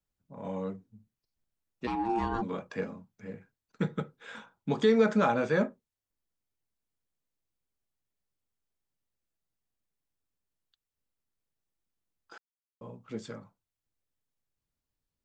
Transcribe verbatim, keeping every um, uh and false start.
어, 게임이 있는 것 같아요. 네. 뭐 게임 같은 거 안 하세요? 어, 그렇죠.